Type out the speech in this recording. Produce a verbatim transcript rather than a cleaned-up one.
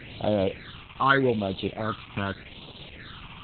Uh, I will mention architect